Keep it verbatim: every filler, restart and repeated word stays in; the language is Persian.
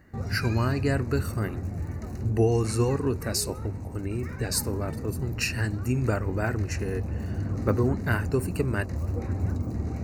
شما اگر بخواین بازار رو تصاحب کنید دستاوردهاتون چندین برابر میشه و به اون اهدافی که مد